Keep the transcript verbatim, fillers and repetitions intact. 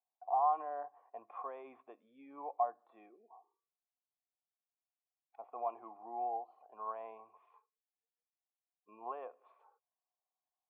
honor and praise that you are due. As the one who rules and reigns and lives